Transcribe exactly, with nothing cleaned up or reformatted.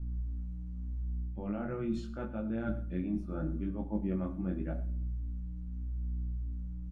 Polaroiska taldeak egin zuen, Bilboko bi emakume dira.